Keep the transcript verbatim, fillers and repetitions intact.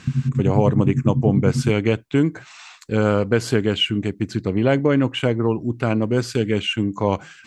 vagy a harmadik napon beszélgettünk. Beszélgessünk egy picit a világbajnokságról, utána beszélgessünk a